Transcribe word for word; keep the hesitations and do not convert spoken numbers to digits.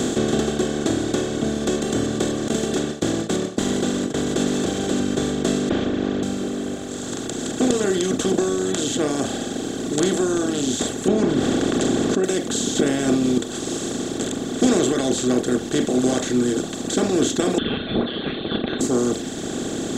Other YouTubers, uh, weavers, food critics, and who knows what else is out there, people watching the, someone was stumbling for